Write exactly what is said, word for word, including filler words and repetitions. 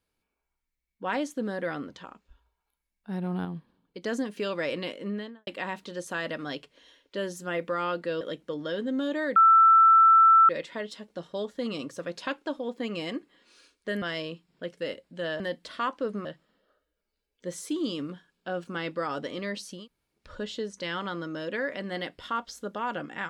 Why is the motor on the top? I don't know. It doesn't feel right. And, it, and then like I have to decide, I'm like, does my bra go like below the motor? Or do I try to tuck the whole thing in? So if I tuck the whole thing in, then my, like the, the, the top of my, the seam of my bra, the inner seam pushes down on the motor and then it pops the bottom out.